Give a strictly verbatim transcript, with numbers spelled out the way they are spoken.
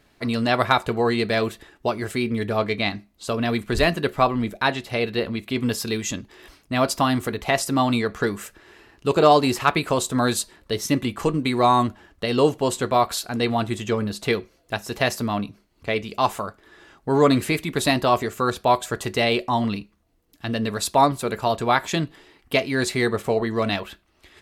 and you'll never have to worry about what you're feeding your dog again. So now we've presented the problem, we've agitated it, and we've given a solution. Now it's time for the testimony or proof. Look at all these happy customers. They simply couldn't be wrong. They love BusterBox and they want you to join us too. That's the testimony. Okay, the offer. We're running fifty percent off your first box for today only. And then the response or the call to action, get yours here before we run out.